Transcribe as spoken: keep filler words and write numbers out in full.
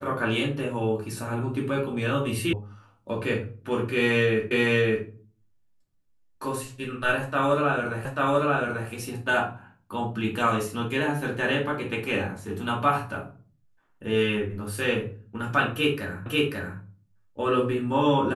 perros calientes o quizás algún tipo de comida a domicilio. ¿O qué? Porque eh, cocinar a esta hora, la verdad es que a esta hora, la verdad es que sí está complicado. Y si no quieres hacerte arepa, ¿qué te queda? Hacerte una pasta, eh, no sé, unas panquecas, quecas, o lo mismo.